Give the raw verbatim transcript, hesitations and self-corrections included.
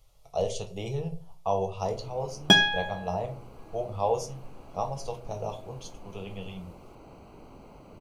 Altstadt-Lehel, Au-Haidhausen, Berg am Laim, Bogenhausen, Ramersdorf-Perlach und Trudering-Riem.